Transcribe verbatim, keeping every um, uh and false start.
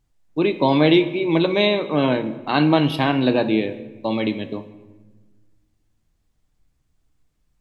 पूरी कॉमेडी की मतलब मैं अ, आन बान शान लगा दी है कॉमेडी में तो।